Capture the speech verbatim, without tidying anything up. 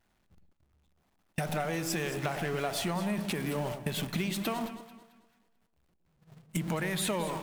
Y a través de las revelaciones que dio Jesucristo. Y por eso